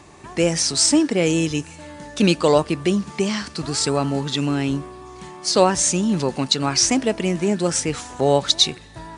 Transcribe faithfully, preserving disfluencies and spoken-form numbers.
Peço sempre a Ele que me coloque bem perto do seu amor de mãe. Só assim vou continuar sempre aprendendo a ser forte,